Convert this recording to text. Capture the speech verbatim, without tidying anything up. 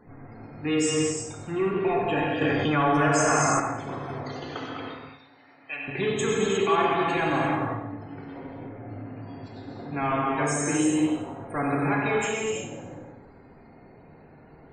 this new object in our website. And P two P I P camera. Now you can see from the package